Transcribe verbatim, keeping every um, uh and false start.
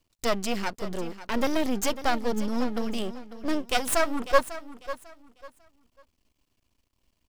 ಅರ್ಜಿ ಹಾಕಿದ್ರು ಅದೆಲ್ಲ ರಿಜೆಕ್ಟ್ ಆಗೋದ್ ನೋಡ್ ನೋಡಿ ನಂಗೆ ಕೆಲಸ ಹುಡ್ಕೋ